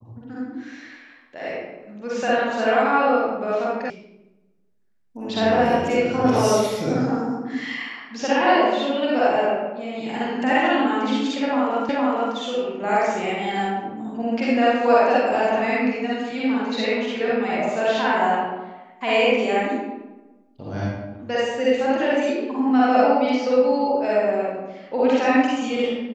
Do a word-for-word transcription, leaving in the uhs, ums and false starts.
طيب، بص انا بصراحة بفكر ومش عارفة هبتدي فين خلاص. خالص. بصراحة الشغل بقى، يعني انا انت عارفة انا ما عنديش مشكلة مع ضغط الشغل، بالعكس يعني انا ممكن ده في وقت ابقى تمام جدا فيه وما عنديش اي مشكلة وما يأثرش على حياتي يعني. تمام. بس الفترة دي هما بقوا بيطلبوا اوفر تايم كتير.